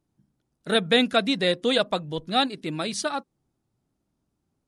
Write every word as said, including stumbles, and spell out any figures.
Rebengka di detoy a pagbutngan iti maysa at